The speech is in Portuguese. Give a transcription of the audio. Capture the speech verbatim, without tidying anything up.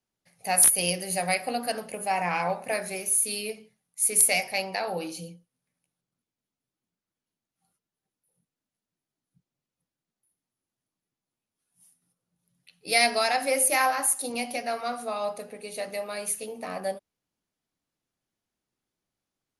Tá cedo, já vai colocando pro varal para ver se se seca ainda hoje. E agora ver se a lasquinha quer dar uma volta, porque já deu uma esquentada.